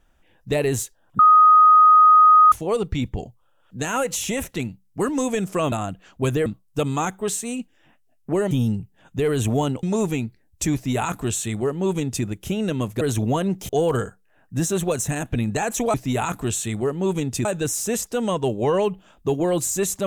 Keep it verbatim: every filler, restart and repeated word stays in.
that is for the people. Now it's shifting. We're moving from God, where there's democracy, we're king. There is one moving to theocracy. We're moving to the kingdom of God. There is one order. This is what's happening. That's why theocracy, we're moving to by the system of the world, the world system.